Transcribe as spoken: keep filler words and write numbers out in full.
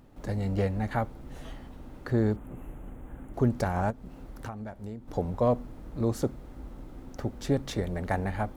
ใจเย็นๆนะครับคือคุณจ๋าทำแบบนี้ผมก็รู้สึกถูกเชือดเฉือนเหมือนกันนะครับ